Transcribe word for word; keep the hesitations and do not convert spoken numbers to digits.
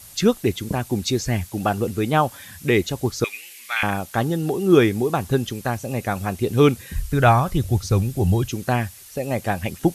trước để chúng ta cùng chia sẻ, cùng bàn luận với nhau để cho cuộc sống và cá nhân mỗi người, mỗi bản thân chúng ta sẽ ngày càng hoàn thiện hơn. Từ đó thì cuộc sống của mỗi chúng ta sẽ ngày càng hạnh phúc